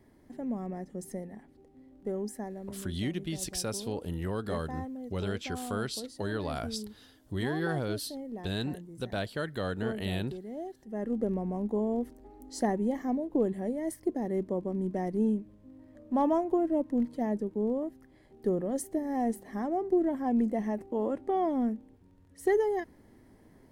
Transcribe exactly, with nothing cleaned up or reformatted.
For you to be successful in your garden, whether it's your first or your last, we are your hosts, Ben, the Backyard Gardener, and و رو به مامان گفت شبیه همون گل‌هایی است که برای بابا میبریم. مامان گل را بول کرد و گفت درست است، همان بو را هم میدهد قربان. صدای